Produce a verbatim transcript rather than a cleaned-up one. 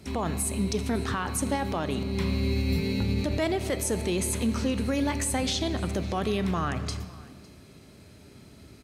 response in different parts of our body. The benefits of this include relaxation of the body and mind,